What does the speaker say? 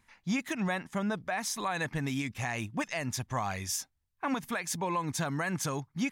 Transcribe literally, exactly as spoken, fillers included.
You can rent from the best lineup in the U K with Enterprise. And with flexible long-term rental, you